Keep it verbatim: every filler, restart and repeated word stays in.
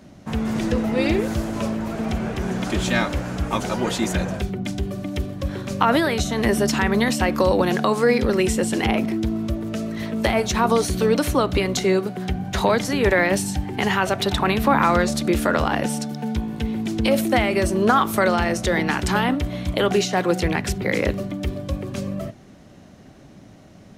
The womb? Good shout. I'll tell what she said. Ovulation is the time in your cycle when an ovary releases an egg. The egg travels through the fallopian tube towards the uterus and has up to twenty-four hours to be fertilized. If the egg is not fertilized during that time, it'll be shed with your next period.